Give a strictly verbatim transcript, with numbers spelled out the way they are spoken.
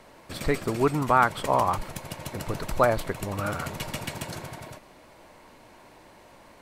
is take the wooden box off and put the plastic one on.